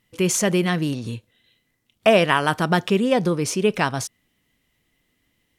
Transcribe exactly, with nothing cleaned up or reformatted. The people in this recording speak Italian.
Tessa dei Navigli. Era la tabaccheria dove si recava